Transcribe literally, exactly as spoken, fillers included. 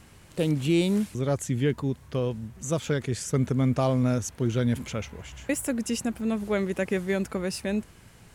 Ten dzień z racji wieku to zawsze jakieś sentymentalne spojrzenie w przeszłość. Jest to gdzieś na pewno w głębi takie wyjątkowe święto.